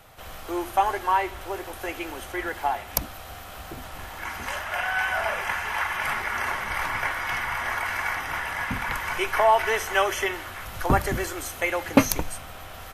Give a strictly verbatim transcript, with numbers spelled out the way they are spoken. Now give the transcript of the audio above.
who founded my political thinking was Friedrich Hayek. He called this notion collectivism's fatal conceit.